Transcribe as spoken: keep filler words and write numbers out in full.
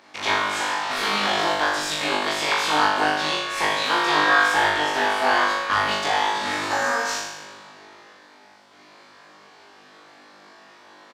Finiront par participer aux présélections à Poitiers, samedi vingt et un mars à la place de la Foire, à huit heures.